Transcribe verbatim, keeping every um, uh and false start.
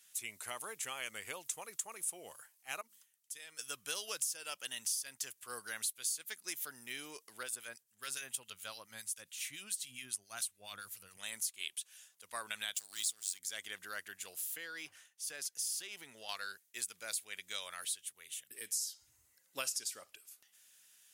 Team coverage, Eye on the Hill twenty twenty-four. Adam? Tim, the bill would set up an incentive program specifically for new resident, residential developments that choose to use less water for their landscapes. Department of Natural Resources Executive Director Joel Ferry says saving water is the best way to go in our situation. It's less disruptive.